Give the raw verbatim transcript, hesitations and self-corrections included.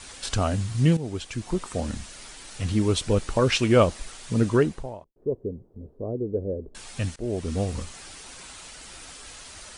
This time Numa was too quick for him, and he was but partially up when a great paw struck him on the side of the head and bowled him over.